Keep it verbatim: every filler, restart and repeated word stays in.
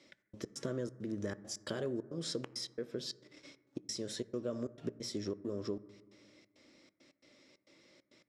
Vou testar minhas habilidades. Cara, eu amo Subway Surfers. E assim, eu sei jogar muito bem esse jogo. É um jogo